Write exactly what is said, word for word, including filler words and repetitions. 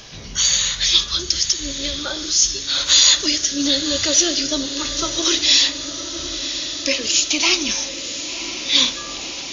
En cuanto esté en mis manos, sí, voy a terminar en la cárcel. Ayúdame, por favor. Pero hiciste daño.